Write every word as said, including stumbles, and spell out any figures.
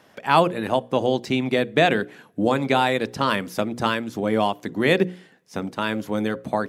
out and help the whole team get better, one guy at a time, sometimes way off the grid, sometimes when they're parked